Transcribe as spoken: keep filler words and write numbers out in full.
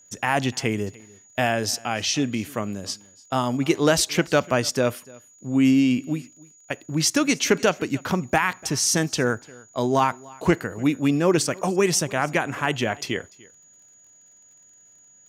as agitated as I should be from this. Um, we get less tripped up by stuff. We we we still get tripped up, but you come back to center a lot quicker. We we notice like, oh, wait a second, I've gotten hijacked here.